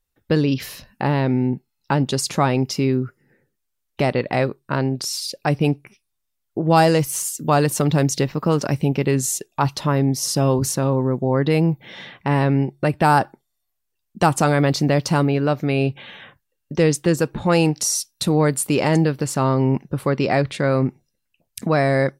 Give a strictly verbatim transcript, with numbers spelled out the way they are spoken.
belief um, and just trying to get it out. And I think while it's while it's sometimes difficult, I think it is at times so, so rewarding. Um, like that that song I mentioned there, Tell Me You Love Me, there's there's a point towards the end of the song before the outro where